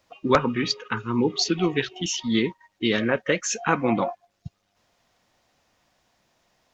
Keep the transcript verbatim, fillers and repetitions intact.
ou arbuste à rameaux pseudo-verticillés et à latex abondant.